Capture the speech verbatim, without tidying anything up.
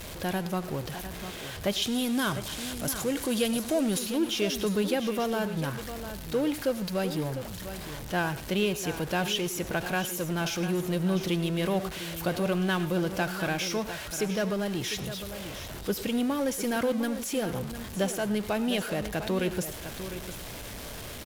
полтора-два года. Точнее, нам, поскольку я не помню случая, чтобы я бывала одна, только вдвоем. Та третья, пытавшаяся прокрасться в наш уютный внутренний мирок, в котором нам было так хорошо, всегда была лишней. Воспринималась инородным телом, досадной помехой, от которой